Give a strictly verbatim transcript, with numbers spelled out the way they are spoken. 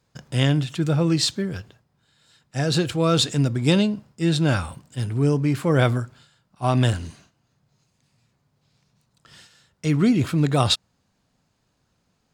and to the Holy Spirit, as it was in the beginning, is now, and will be forever. Amen. A reading from the Gospel